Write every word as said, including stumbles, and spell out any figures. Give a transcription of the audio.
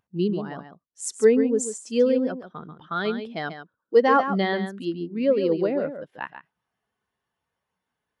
Meanwhile, spring was stealing upon Pine Camp without Nan's being really aware of the fact.